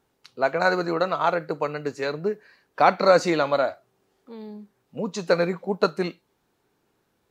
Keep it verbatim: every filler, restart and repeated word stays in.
லக்னாதிபதியுடன் ஆறு எட்டு பன்னெண்டு சேர்ந்து காற்று ராசியில் அமர மூச்சு திணறி கூட்டத்தில்